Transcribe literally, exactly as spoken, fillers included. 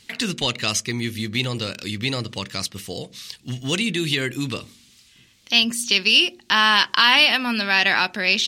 Back to the podcast, Kim. You've you've been on the you've been on the podcast before. What do you do here at Uber? Thanks, Jivi. Uh, I am on the rider operations